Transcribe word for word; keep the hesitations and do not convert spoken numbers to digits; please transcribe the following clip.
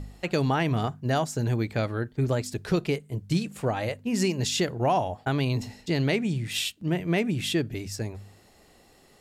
Like Omaima, Nelson, who we covered, who likes to cook it and deep fry it, he's eating the shit raw. I mean, Jen, maybe you sh- maybe you should be single.